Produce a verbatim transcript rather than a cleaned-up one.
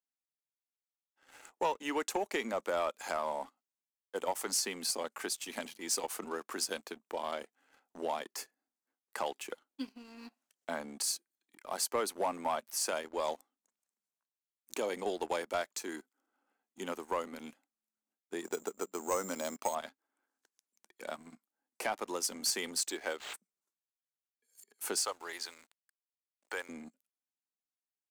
Well, you were talking about how it often seems like Christianity is often represented by white culture. Mm-hmm. And I suppose one might say, well, going all the way back to, you know, the Roman, the the, the, the Roman Empire, um, capitalism seems to have, for some reason, been